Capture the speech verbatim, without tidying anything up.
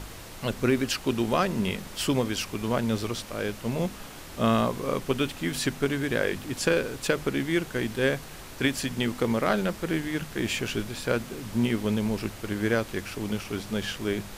при відшкодуванні, сума відшкодування зростає, тому податківці перевіряють. І це, ця перевірка йде тридцять днів камеральна перевірка, і ще шістдесят днів вони можуть перевіряти, якщо вони щось знайшли